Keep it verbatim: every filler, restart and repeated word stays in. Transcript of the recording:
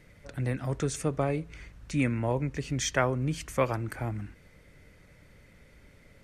an den Autos vorbei, die im morgendlichen Stau nicht vorankamen.